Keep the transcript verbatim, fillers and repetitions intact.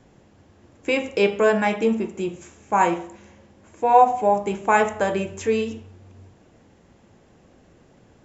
fifth April nineteen fifty five, four forty five thirty three